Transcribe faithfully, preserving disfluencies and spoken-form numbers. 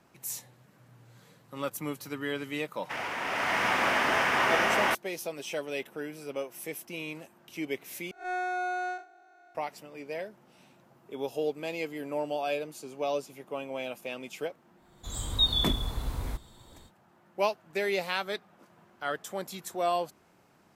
And let's move to the rear of the vehicle. Now, the trunk space on the Chevrolet Cruze is about fifteen cubic feet, approximately there. It will hold many of your normal items, as well as if you're going away on a family trip. Well, there you have it, our twenty twelve